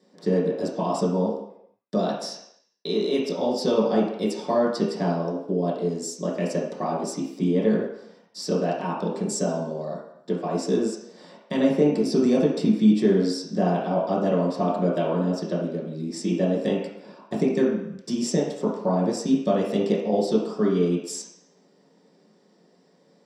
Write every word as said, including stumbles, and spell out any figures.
as possible, but it, it's also, I, it's hard to tell what is, like I said, privacy theater so that Apple can sell more devices. And I think, so the other two features that I, that I want to talk about that were announced at W W D C that I think, I think they're decent for privacy, but I think it also creates